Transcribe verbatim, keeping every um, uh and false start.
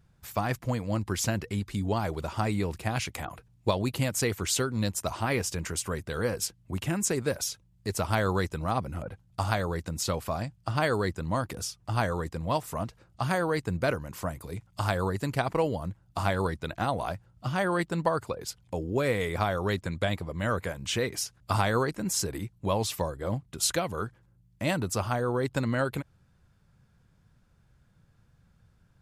five point one percent A P Y with a high-yield cash account. While we can't say for certain it's the highest interest rate there is, we can say this. It's a higher rate than Robinhood, a higher rate than SoFi, a higher rate than Marcus, a higher rate than Wealthfront, a higher rate than Betterment, frankly, a higher rate than Capital One, a higher rate than Ally, a higher rate than Barclays, a way higher rate than Bank of America and Chase, a higher rate than Citi, Wells Fargo, Discover, and it's a higher rate than American...